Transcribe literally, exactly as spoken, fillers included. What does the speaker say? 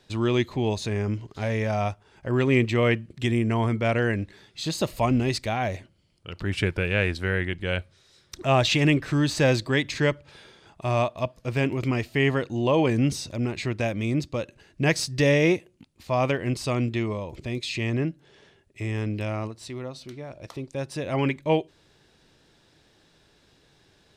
It's really cool, Sam. I uh, I really enjoyed getting to know him better, and he's just a fun, nice guy. I appreciate that. Yeah, he's a very good guy. Uh, Shannon Cruz says, great trip uh, up event with my favorite Lowens. I'm not sure what that means, but next day, father and son duo. Thanks, Shannon. And uh, let's see what else we got. I think that's it. I want to. Oh.